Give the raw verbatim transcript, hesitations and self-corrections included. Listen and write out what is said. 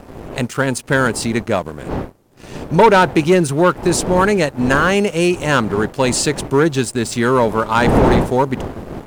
and transparency to government. MoDOT begins work this morning at nine a m to replace six bridges this year over I forty-four between